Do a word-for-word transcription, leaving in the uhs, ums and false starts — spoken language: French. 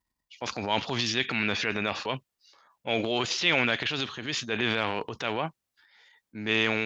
Je pense qu'on va improviser comme on a fait la dernière fois. En gros, si on a quelque chose de prévu, c'est d'aller vers Ottawa, mais on